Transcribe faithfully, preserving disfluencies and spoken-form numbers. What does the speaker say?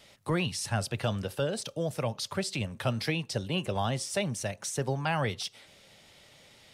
Greece has become the first Orthodox Christian country to legalise same-sex civil marriage.